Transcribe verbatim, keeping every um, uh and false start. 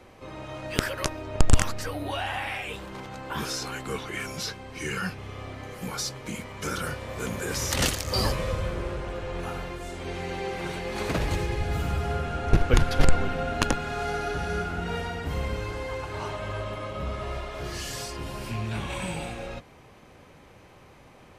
You could have walked away. The cycle ends here. Must be better than this. Fatality.